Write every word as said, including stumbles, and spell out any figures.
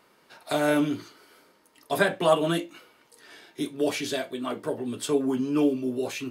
Um, I've had blood on it. It washes out with no problem at all with normal washing